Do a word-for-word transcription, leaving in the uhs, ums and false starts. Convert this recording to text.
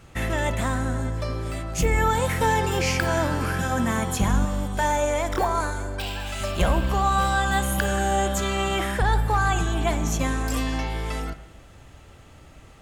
荷塘，只为和你守候那皎白月光。又过了四季，荷花依然香。